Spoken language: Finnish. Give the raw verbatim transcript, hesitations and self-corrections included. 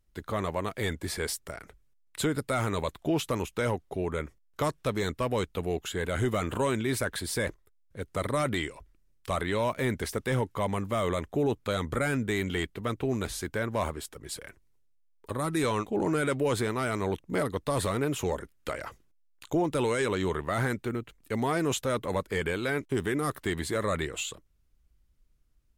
kanavana entisestään. Syitä tähän ovat kustannustehokkuuden, kattavien tavoittavuuksien ja hyvän roin lisäksi se, että radio tarjoaa entistä tehokkaamman väylän kuluttajan brändiin liittyvän tunnesiteen vahvistamiseen. Radio on kuluneiden vuosien ajan ollut melko tasainen suorittaja. Kuuntelu ei ole juuri vähentynyt ja mainostajat ovat edelleen hyvin aktiivisia radiossa.